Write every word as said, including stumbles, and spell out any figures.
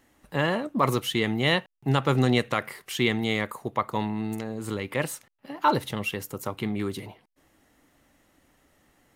E, bardzo przyjemnie. Na pewno nie tak przyjemnie jak chłopakom z Lakers, ale wciąż jest to całkiem miły dzień.